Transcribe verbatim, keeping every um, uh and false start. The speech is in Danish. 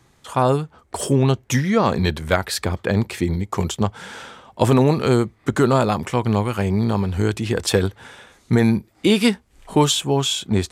tredive kroner dyrere end et værk skabt af en kvindelig kunstner. Og for nogen øh, begynder alarmklokken nok at ringe, når man hører de her tal. Men ikke hos vores næste